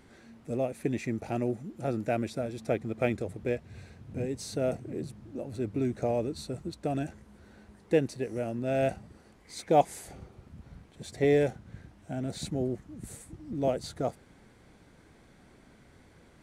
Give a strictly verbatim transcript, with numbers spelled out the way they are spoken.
the light finishing panel hasn't damaged that, just taken the paint off a bit, but it's uh, it's obviously a blue car that's uh, that's done it. Dented it round there, scuff just here, and a small light scuff